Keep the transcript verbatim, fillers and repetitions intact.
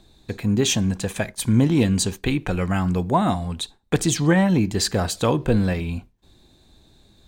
a condition that affects millions of people around the world, but is rarely discussed openly.